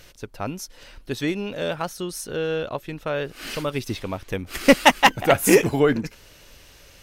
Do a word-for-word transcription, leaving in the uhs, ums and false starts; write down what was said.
Akzeptanz. Deswegen äh, hast du es äh, auf jeden Fall schon mal richtig gemacht, Tim. Das ist beruhigend.